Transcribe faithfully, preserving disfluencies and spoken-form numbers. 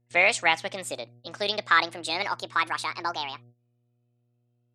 Various routes were considered, including departing from German-occupied Russia and Bulgaria.